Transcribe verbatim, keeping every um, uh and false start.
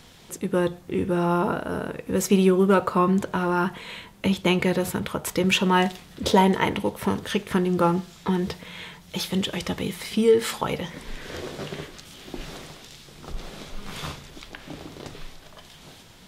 über, über, äh, über das Video rüberkommt, aber ich denke, dass man trotzdem schon mal einen kleinen Eindruck von, kriegt von dem Gong und ich wünsche euch dabei viel Freude.